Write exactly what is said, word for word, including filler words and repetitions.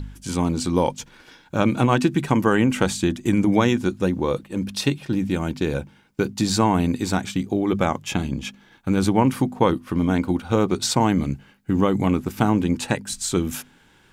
designers a lot. Um, and I did become very interested in the way that they work, and particularly the idea that design is actually all about change. And there's a wonderful quote from a man called Herbert Simon, who wrote one of the founding texts of